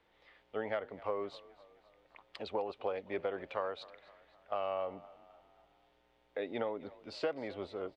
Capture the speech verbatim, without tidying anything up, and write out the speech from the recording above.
learning how to compose as well as play, be a better guitarist. Um, you know, the, the seventies was a